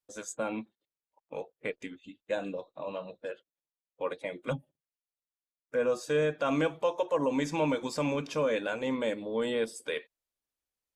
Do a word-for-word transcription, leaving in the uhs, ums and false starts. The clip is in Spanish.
se están objetificando a una mujer, por ejemplo. Pero sí, también un poco por lo mismo me gusta mucho el anime muy, este,